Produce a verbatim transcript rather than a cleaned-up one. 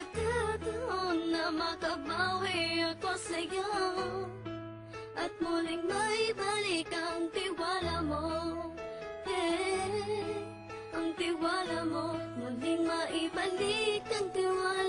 Kataon na makabawi ako sa'yo at muling may balik ang tiwala mo. Hey, ang tiwala mo, muling maibalik ang tiwala.